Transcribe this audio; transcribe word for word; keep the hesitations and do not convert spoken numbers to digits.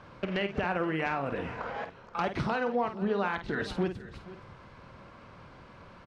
make that a reality. I kind of want real actors with